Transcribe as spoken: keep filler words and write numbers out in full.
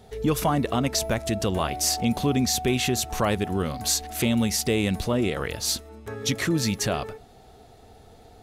You'll find unexpected delights, including spacious private rooms, family stay and play areas, jacuzzi tub,